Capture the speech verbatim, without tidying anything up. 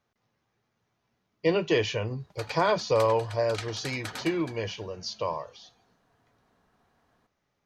In addition, Picasso has received two Michelin stars.